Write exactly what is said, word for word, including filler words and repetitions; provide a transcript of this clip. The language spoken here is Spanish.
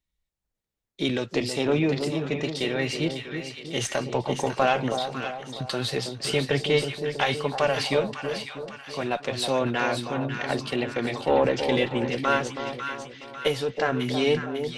Y lo tercero y último que te quiero decir es tampoco compararnos. Entonces, siempre que hay comparación con la persona, con al que le fue mejor, al que le rinde más, eso también